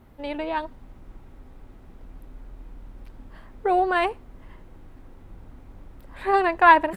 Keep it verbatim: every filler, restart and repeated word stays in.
นี้หรือยังรู้ไหมเรื่องนั้นกลายเป็น